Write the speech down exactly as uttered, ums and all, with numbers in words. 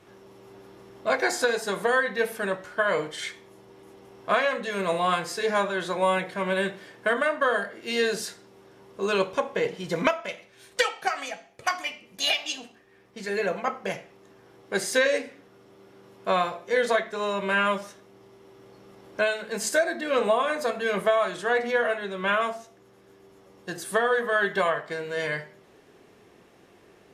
Like I said, it's a very different approach. I am doing a line. See how there's a line coming in? Remember, he is a little puppet. He's a muppet. Don't call me a puppet, damn you! He's a little muppet. But see? Uh, here's like the little mouth. And instead of doing lines, I'm doing values. Right here under the mouth, it's very, very dark in there.